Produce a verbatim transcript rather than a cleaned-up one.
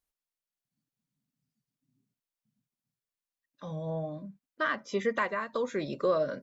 哦，那其实大家都是一个